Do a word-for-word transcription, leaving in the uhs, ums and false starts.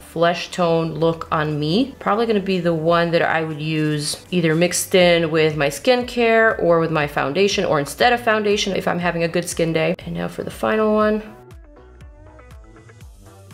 flesh tone look on me. Probably gonna be the one that I would use either mixed in with my skincare or with my foundation, or instead of foundation if I'm having a good skin day. And now for the final one.